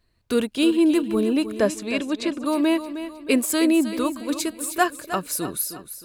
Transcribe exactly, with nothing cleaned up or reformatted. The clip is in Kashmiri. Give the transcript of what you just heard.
ترکی ہنٛدِ بُنیلٕکۍ تصویر وٕچھتھ گوٚو مےٚ انسٲنی دۄکھ وٕچھتھ سخ افسوس۔